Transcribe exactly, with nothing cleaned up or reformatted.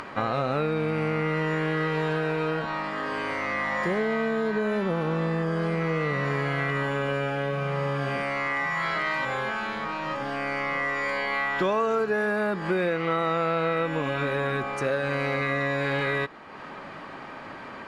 तोरे बिना